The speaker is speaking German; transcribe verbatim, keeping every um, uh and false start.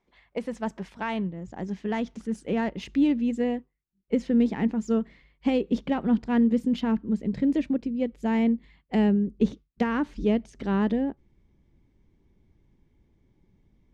ist es was Befreiendes. Also vielleicht ist es eher Spielwiese, ist für mich einfach so, hey, ich glaube noch dran, Wissenschaft muss intrinsisch motiviert sein. Ähm, ich darf jetzt gerade